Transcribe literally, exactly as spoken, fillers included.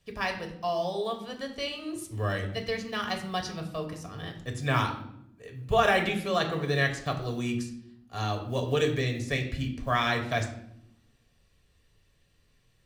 occupied with all of the things, right, that there's not as much of a focus on it. It's not. But I do feel like over the next couple of weeks, uh, what would have been Saint Pete Pride Fest